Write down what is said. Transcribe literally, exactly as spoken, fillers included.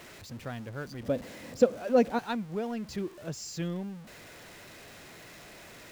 and trying to hurt me. But so, like, I, I'm willing to assume